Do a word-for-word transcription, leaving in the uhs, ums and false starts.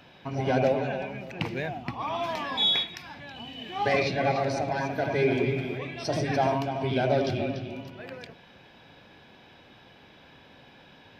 Yadav match लगातार सम्मान करते हुए शशिकांत यादव जी